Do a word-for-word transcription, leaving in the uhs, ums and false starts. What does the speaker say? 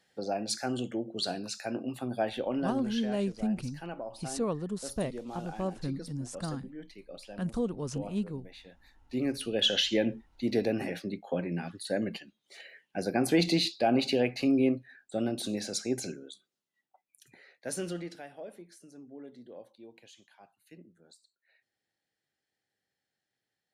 sein. Es kann Sudoku sein, es kann umfangreiche Online-Recherche sein, es kann aber auch sein, dass du dir mal ein antikes Buch aus der Bibliothek ausleihen musst, um dort irgendwelche Dinge zu recherchieren, die dir dann helfen, die Koordinaten zu ermitteln. Also ganz wichtig, da nicht direkt hingehen, sondern zunächst das Rätsel lösen. Das sind so die drei häufigsten Symbole, die du auf Geocaching-Karten finden wirst.